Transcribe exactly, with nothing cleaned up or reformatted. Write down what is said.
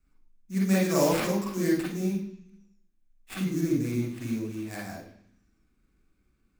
You made it all so clear to me. She really made him feel he had.